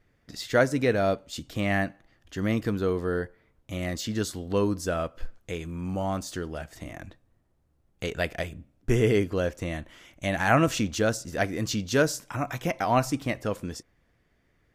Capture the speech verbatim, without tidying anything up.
She tries to get up. She can't. Jermaine comes over, and she just loads up a monster left hand. A, like a big left hand. And I don't know if she just, and she just, I, don't, I can't, I honestly can't tell from this.